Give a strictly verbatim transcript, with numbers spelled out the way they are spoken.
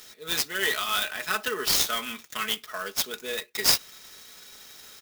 It was very odd. I thought there were some funny parts with it, because